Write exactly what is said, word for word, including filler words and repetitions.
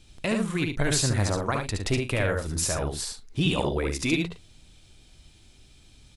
Every person has a right to take care of themselves. He always did.